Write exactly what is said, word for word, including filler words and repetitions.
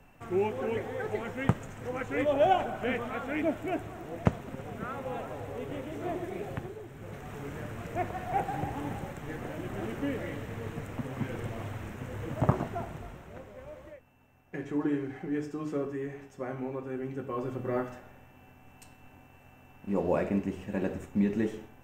Goed, goed. Kom maar, Fried. Kom maar, Fried. Nee, maar Fried. Hey Julie, wie hast du so die zwei Monate Winterpause verbracht? Ja, eigentlich relativ gemütlich.